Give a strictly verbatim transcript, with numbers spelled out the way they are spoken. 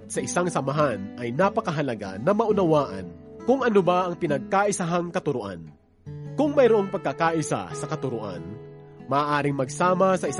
sa isang samahan ay napakahalaga na maunawaan kung ano ba ang pinagkaisahang katuruan. Kung mayroong pagkakaisa sa katuruan, maaaring magsama sa isang